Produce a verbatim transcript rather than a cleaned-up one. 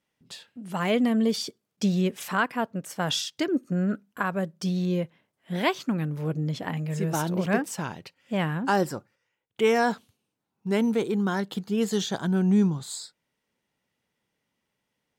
Weil nämlich die Fahrkarten zwar stimmten, aber die Rechnungen wurden nicht eingelöst, Sie waren nicht oder? bezahlt. Ja. Also, der, nennen wir ihn mal chinesische Anonymous,